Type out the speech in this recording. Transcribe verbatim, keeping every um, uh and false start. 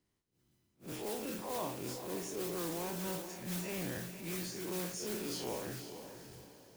Folded cloth is placed over a wide-mouthed container used to collect surface water.